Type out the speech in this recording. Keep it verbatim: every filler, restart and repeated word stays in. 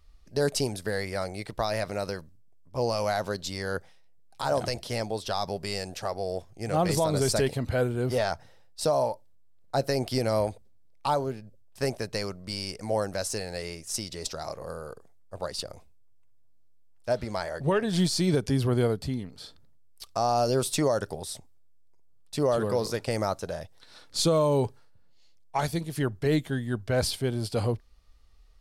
their team's very young. You could probably have another below average year. I don't yeah. think Campbell's job will be in trouble. You know, not based as long on as they second. stay competitive. Yeah. So I think, you know, I would think that they would be more invested in a C J Stroud or a Bryce Young. That'd be my argument. Where did you see that these were the other teams? Uh, there's two articles. Two articles, two articles that came out today. So I think if you're Baker, your best fit is to hope